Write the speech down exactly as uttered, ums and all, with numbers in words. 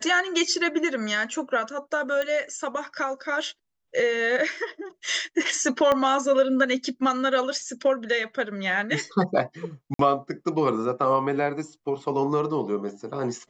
Yani geçirebilirim ya, çok rahat. Hatta böyle sabah kalkar e, spor mağazalarından ekipmanlar alır, spor bile yaparım yani. Mantıklı bu arada. Zaten A V M'lerde spor salonları da oluyor mesela. Hani